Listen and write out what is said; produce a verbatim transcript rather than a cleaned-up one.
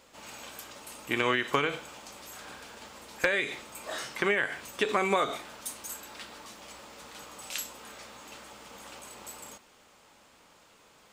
You know where you put it? Hey, come here, get my mug.